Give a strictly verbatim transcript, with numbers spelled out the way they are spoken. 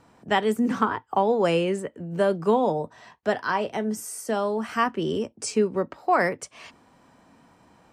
That is not always the goal, but I am so happy to report